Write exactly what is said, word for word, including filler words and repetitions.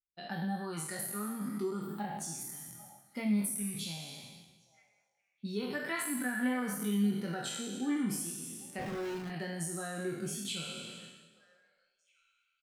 одного из гастрольных туров артиста. Конец примечания. Я как раз направлялась стрельнуть табачку у Люси, которую иногда называю Люка Сечёт.